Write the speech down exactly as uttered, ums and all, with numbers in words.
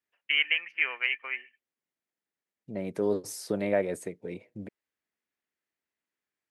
Feelings ही हो गई कोई। नहीं तो सुनेगा कैसे कोई।